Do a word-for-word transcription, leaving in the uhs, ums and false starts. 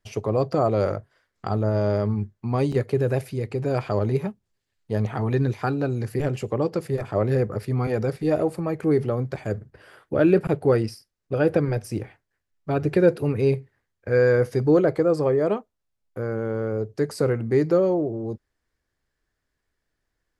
الشوكولاتة على على مية كده دافية كده حواليها. يعني حوالين الحلة اللي فيها الشوكولاتة، فيها حواليها يبقى في مية دافية أو في مايكرويف لو أنت حابب. وقلبها كويس لغاية أما تسيح. بعد كده تقوم إيه، آه في بولة كده صغيرة، آه تكسر البيضة